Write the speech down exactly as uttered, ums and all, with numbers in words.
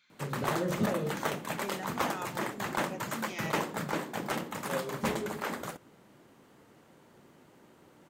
e lavoriamo come magazziniere.